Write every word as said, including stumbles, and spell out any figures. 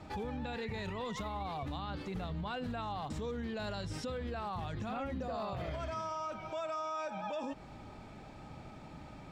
ಪುಂಡರಿಗೆ ರೋಷ ಮಾತಿನ ಮಲ್ಲ ಸುಳ್ಳರ ಸುಳ್ಳ ಢಂಡ